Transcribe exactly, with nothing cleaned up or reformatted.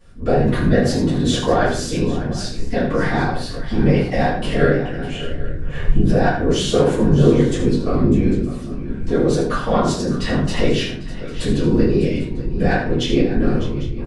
but in commencing to describe sea life, and perhaps he may add characters that were so familiar to his own youth, there was a constant temptation to delineate that which he had known.